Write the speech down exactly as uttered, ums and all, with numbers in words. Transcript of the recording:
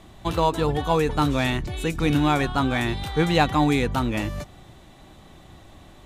多表好高的当官，谁鬼弄啊的当官，会比较岗位的当官。